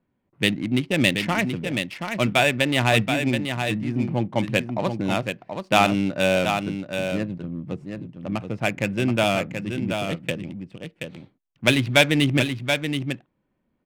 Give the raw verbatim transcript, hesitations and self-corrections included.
wenn eben nicht der Mensch scheiße wäre. Und weil, wenn ihr halt, diesen, wenn ihr halt diesen Punkt komplett auslasst, dann, äh, dann, äh, was, dann macht das halt keinen Sinn, da, keinen Sinn, da irgendwie zu rechtfertigen. Weil ich, weil wir nicht mit, weil ich, weil wir nicht mit